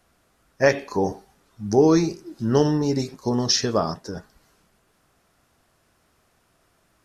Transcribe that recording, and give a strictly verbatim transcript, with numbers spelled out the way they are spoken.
Ecco, voi non mi riconoscevate.